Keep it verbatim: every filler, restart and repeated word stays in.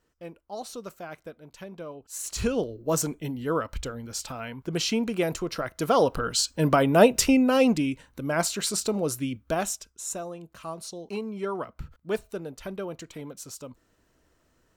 and also the fact that Nintendo still wasn't in Europe during this time, the machine began to attract developers, and by nineteen ninety, the Master System was the best-selling console in Europe, with the Nintendo Entertainment System